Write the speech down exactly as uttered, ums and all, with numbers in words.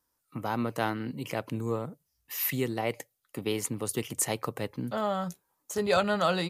waren wir dann, ich glaube, nur vier Leute gewesen, was wirklich Zeit gehabt hätten. Ah, sind die anderen alle